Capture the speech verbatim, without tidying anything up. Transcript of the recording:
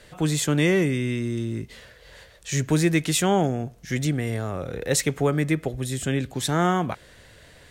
Positionné et je lui posais des questions. Je lui ai dit, mais euh, est-ce qu'elle pourrait m'aider pour positionner le coussin? bah,